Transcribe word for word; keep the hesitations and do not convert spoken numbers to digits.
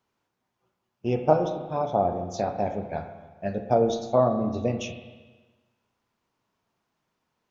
He opposed apartheid in South Africa and opposed foreign intervention.